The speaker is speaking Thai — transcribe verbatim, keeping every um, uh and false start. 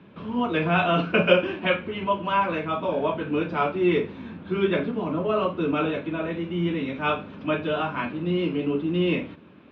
โคตรเลยครับเออแฮปปี้มากๆเลยครับต้องบอกว่าเป็นมื้อเช้าที่คืออย่างที่บอกนะว่าเราตื่นมาเราอยากกินอะไรดีๆอะไรอย่างเงี้ยครับมาเจออาหารที่นี่เมนูที่นี่